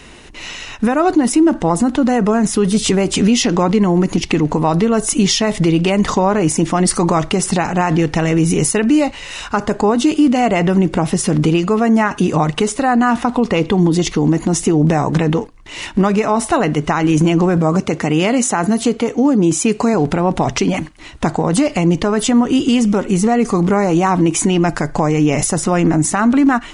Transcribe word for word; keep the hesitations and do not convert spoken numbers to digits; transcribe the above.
Verovatno je svima poznato da je Bojan Suđić već više godina umetnički rukovodilac i šef dirigent hora i simfonijskog orkestra Radio Televizije Srbije, a takođe i da je redovni profesor dirigovanja i orkestra na Fakultetu muzičke umetnosti u Beogradu. Mnoge ostale detalje iz njegove bogate karijere saznaćete u emisiji koja upravo počinje. Takođe, emitovaćemo i izbor iz velikog broja javnih snimaka koje je sa svojim ansamblima